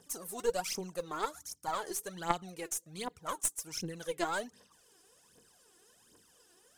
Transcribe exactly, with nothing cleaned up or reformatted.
wurde das schon gemacht. Da ist im Laden jetzt mehr Platz zwischen den Regalen.